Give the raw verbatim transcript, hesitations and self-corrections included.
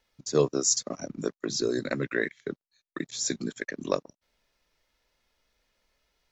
Until this time, the Brazilian emigration reached significant level.